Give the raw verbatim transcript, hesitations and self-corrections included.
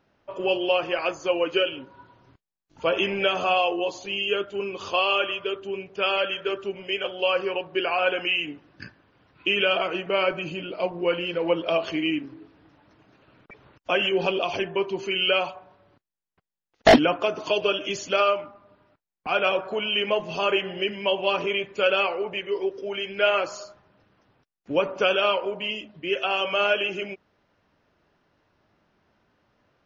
تقوى الله عز وجل، فإنها وصية خالدة تالدة من الله رب العالمين إلى عباده الأولين والآخرين. أيها الأحبة في الله، لقد قضى الإسلام على كل مظهر من مظاهر التلاعب بعقول الناس والتلاعب بآمالهم